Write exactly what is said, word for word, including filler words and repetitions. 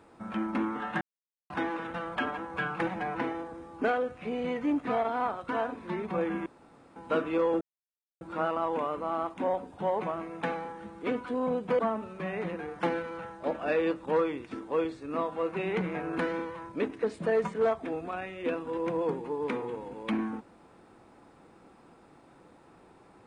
dalkiidinka qarribay dadyow kala wada qoqoban intuu dameer oo ay qoys qoys noqdeen mid kasta isla qumayaho